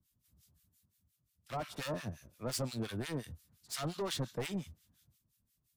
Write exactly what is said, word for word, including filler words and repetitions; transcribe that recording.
திராட்சை ரசம்ங்கிறது சந்தோஷத்தை